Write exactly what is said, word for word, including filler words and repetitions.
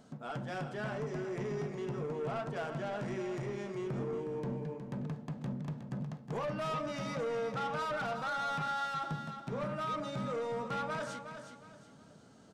Ajaja Emilo, Ajaja Emilo. Olomi o Baba Baba, Olomi o Baba Shi.